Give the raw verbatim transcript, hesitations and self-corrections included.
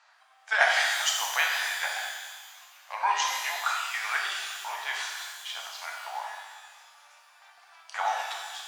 Так, ну что, поехали, да? Роджер, Нюк и Рэй против... Сейчас посмотрим, кого. Кого он тут?